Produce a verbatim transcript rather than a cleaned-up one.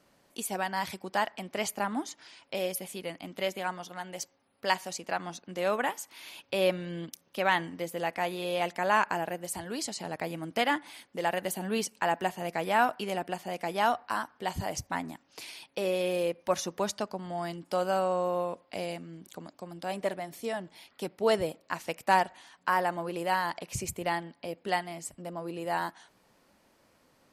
y se van a ejecutar en tres tramos, eh, es decir, en, en tres, digamos, grandes plazos y tramos de obras eh, que van desde la calle Alcalá a la red de San Luis, o sea, a la calle Montera, de la red de San Luis a la Plaza de Callao y de la Plaza de Callao a Plaza de España. Eh, por supuesto, como en todo, eh, como, como en toda intervención que puede afectar a la movilidad, existirán eh, planes de movilidad